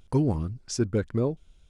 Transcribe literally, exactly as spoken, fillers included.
"Go on," said Bechamel.